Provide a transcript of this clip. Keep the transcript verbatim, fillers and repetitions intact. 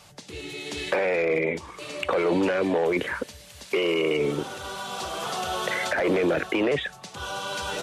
eh, Columna Móvil, eh, Jaime Martínez,